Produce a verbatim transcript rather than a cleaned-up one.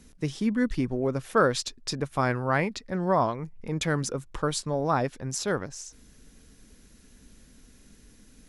The Hebrew people were the first to define right and wrong in terms of personal life and service.